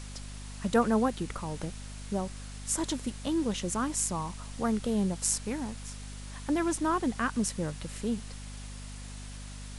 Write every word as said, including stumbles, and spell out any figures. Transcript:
I don't know what you'd called it, though such of the English as I saw were in gay enough spirits, and there was not an atmosphere of defeat.